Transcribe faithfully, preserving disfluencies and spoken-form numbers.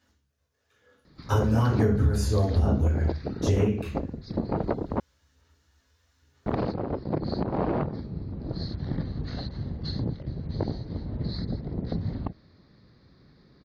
I'm not your personal butler, Jake.